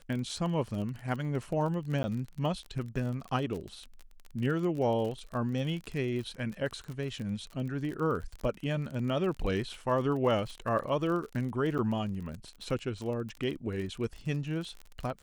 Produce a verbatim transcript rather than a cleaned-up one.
and some of them, having the form of men, must have been idols. Near the walls are many caves and excavations under the earth, but in another place farther west are other and greater monuments, such as large gateways with hinges, platforms,